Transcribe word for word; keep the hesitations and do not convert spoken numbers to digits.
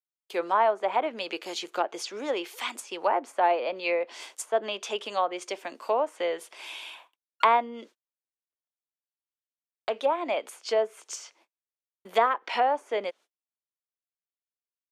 you're miles ahead of me because you've got this really fancy website and you're suddenly taking all these different courses. And again, it's just that person is